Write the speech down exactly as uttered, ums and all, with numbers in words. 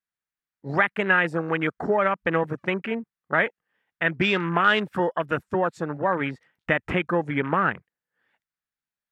recognizing when you're caught up in overthinking, right? And being mindful of the thoughts and worries that take over your mind.